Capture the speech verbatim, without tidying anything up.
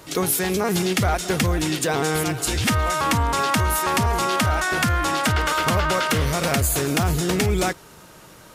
तुझसे नहीं बात होई जान, अब तोहरा से नहीं मुलाकात।